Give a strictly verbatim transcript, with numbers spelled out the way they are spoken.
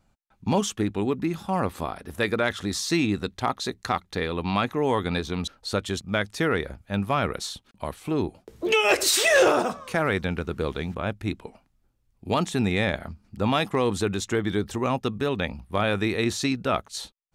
Most people would be horrified if they could actually see the toxic cocktail of microorganisms such as bacteria and virus or flu carried into the building by people. Once in the air, the microbes are distributed throughout the building via the A C ducts.